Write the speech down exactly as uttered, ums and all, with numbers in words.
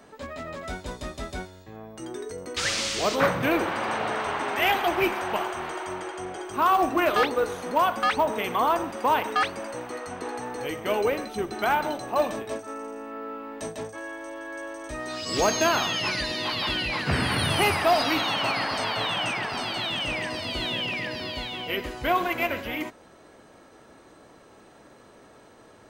What'll it do? Nail the weak spot! How will the SWAT Pokemon fight? They go into battle poses. What now? Hit the weak spot! It's building energy